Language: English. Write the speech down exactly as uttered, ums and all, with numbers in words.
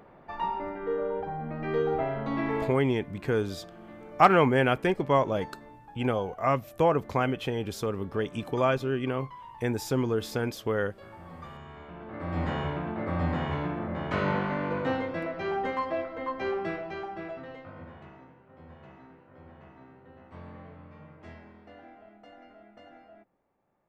Poignant because, I don't know, man, I think about, like, you know, I've thought of climate change as sort of a great equalizer, you know, in the similar sense where